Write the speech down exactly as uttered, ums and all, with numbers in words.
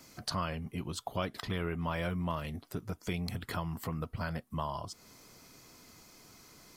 At the time, it was quite clear in my own mind that the thing had come from the planet Mars.